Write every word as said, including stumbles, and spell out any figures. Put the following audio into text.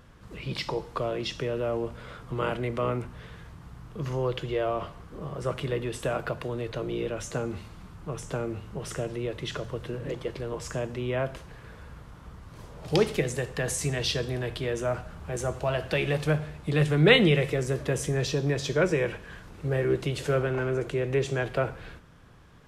Hitchcockkal is például a Marnie-ban. Volt ugye a, az Aki legyőzte Al Caponét, amiért aztán, aztán Oscar-díjat is kapott, egyetlen Oscar-díját. Hogy kezdett el színesedni neki ez a, ez a paletta, illetve, illetve mennyire kezdett el színesedni? Ez csak azért merült így föl bennem ez a kérdés, mert a,